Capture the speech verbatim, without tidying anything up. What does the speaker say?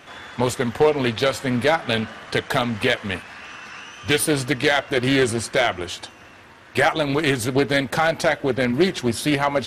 most importantly, Justin Gatlin, to come get me. This is the gap that he has established. Gatlin is within contact, within reach. We see how much